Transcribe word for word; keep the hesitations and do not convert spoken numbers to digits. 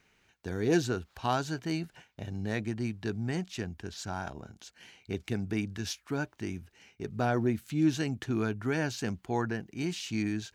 There is a positive and negative dimension to silence. It can be destructive. It, by refusing to address important issues,